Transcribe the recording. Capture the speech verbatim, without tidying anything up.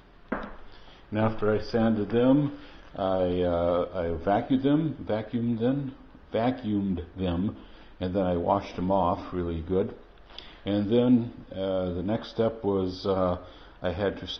And after I sanded them, I, uh, I vacuumed them, vacuumed them, vacuumed them, and then I washed them off really good. And then uh, the next step was uh, I had to